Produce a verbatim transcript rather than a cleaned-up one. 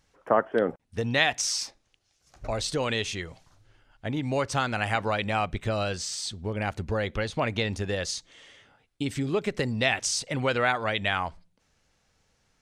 Talk soon. The Nets are still an issue. I need more time than I have right now because we're going to have to break, but I just want to get into this. If you look at the Nets and where they're at right now,